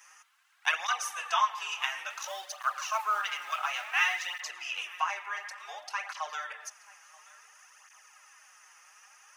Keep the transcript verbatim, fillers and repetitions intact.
And once the donkey and the colt are covered in what I imagine to be a vibrant, multicolored